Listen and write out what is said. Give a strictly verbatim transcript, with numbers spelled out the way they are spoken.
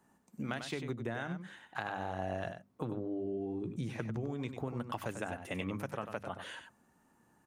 ماشية قدام آه ويحبون يكون قفزات يعني من فترة لفترة.